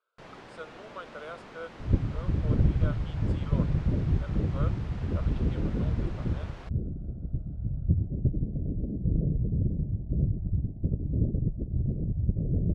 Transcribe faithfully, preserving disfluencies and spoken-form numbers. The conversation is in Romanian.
să nu mai trăiască împotrirea minților. Pentru că, dacă citim în Noul Testament,